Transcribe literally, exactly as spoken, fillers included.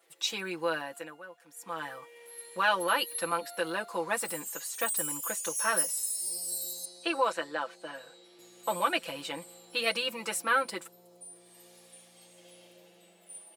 cheery words and a welcome smile, well liked amongst the local residents of Streatham and Crystal Palace. He was a love, though. On one occasion, he had even dismounted